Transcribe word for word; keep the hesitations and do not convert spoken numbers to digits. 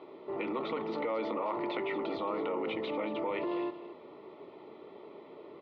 It looks like this guy's an architectural designer, which explains why